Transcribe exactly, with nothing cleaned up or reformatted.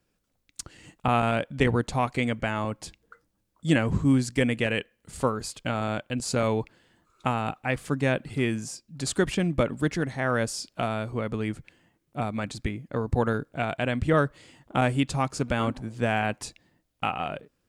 uh, they were talking about, you know, who's going to get it first. Uh, and so uh, I forget his description, but Richard Harris, uh, who I believe uh, might just be a reporter uh, at N P R, uh, he talks about that uh,